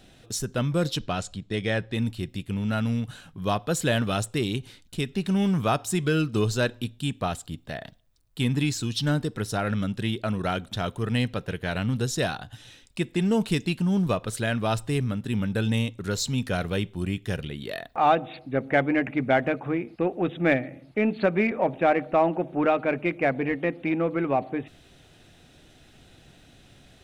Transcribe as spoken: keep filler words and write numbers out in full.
ਸਤੰਬਰ 'ਚ ਪਾਸ ਕੀਤੇ ਗਏ ਤਿੰਨ ਖੇਤੀ ਕਾਨੂੰਨਾਂ ਨੂੰ ਵਾਪਸ ਲੈਣ ਵਾਸਤੇ ਖੇਤੀ ਕਾਨੂੰਨ ਵਾਪਸੀ ਬਿੱਲ ਦੋ ਹਜ਼ਾਰ ਇੱਕੀ ਪਾਸ ਕੀਤਾ ਹੈ। ਕੇਂਦਰੀ ਸੂਚਨਾ ਤੇ ਪ੍ਰਸਾਰਣ ਮੰਤਰੀ ਅਨੁਰਾਗ ਠਾਕੁਰ ਨੇ ਪੱਤਰਕਾਰਾਂ ਨੂੰ ਦੱਸਿਆ ਕਿ ਤਿੰਨੋਂ ਖੇਤੀ ਕਾਨੂੰਨ ਵਾਪਸ ਲੈਣ वास्ते मंत्रिमंडल ने रस्मी कार्रवाई पूरी कर ली है। आज जब कैबिनेट की बैठक हुई तो उसमें इन सभी औपचारिकताओं को पूरा करके कैबिनेट ने तीनों बिल वापस